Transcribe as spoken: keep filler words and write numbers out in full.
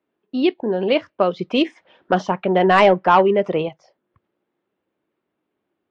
De iepenen licht posityf, mar sakken dêrnei al gau yn it read.